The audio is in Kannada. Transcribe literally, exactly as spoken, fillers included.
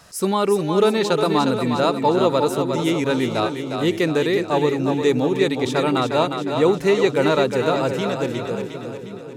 ಸುಮಾರು ಮೂರನೇ ಶತಮಾನದಿಂದ ಪೌರವರ ಸುದ್ದಿಯೇ ಇರಲಿಲ್ಲ, ಏಕೆಂದರೆ ಅವರು ಮುಂದೆ ಮೌರ್ಯರಿಗೆ ಶರಣಾದ ಯೌಧೇಯ ಗಣರಾಜ್ಯದ ಅಧೀನದಲ್ಲಿದ್ದರು.